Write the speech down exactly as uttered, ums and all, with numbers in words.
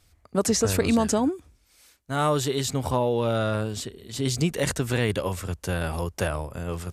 Wat is dat voor iemand zeggen. dan? Nou, ze is nogal... Uh, ze, ze is niet echt tevreden over het uh, hotel. Uh, over